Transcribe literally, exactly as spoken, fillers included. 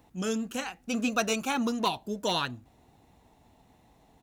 มึงแค่จริงๆประเด็นแค่มึงบอกกูก่อน